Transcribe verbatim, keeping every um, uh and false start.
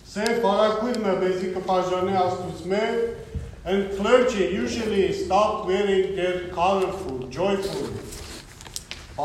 Save Barakwilma basic Pajane Astusme, and clergy usually stop wearing their colorful, joyful